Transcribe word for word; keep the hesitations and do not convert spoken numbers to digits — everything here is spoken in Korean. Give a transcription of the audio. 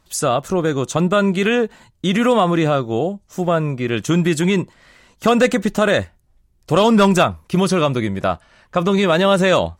십사 프로배구 전반기를 일 위로 마무리하고 후반기를 준비 중인 현대캐피탈의 돌아온 명장 김호철 감독입니다. 감독님 안녕하세요.